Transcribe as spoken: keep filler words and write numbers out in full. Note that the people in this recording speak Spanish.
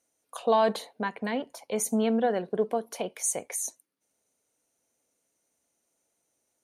Claude McKnight es miembro del grupo Take Six.